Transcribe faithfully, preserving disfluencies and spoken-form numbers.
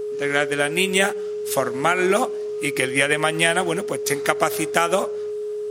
de las niñas, formarlos y que el día de mañana, bueno, pues estén capacitados